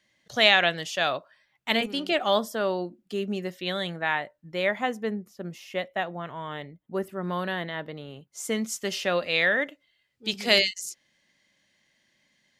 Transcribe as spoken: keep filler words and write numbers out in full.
play out on the show. And I think it also gave me the feeling that there has been some shit that went on with Ramona and Ebony since the show aired, because